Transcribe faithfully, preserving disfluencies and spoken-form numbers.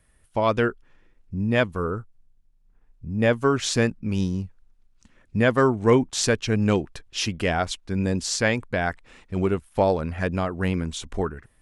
Father never, never sent me, never wrote such a note, she gasped, and then sank back and would have fallen had not Raymond supported her.